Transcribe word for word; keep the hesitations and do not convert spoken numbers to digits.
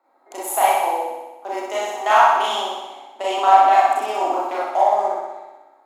disciple, but it does not mean they might not deal with their own